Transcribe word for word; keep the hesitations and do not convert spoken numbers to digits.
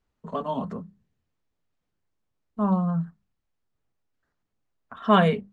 かなと。ああ、はい。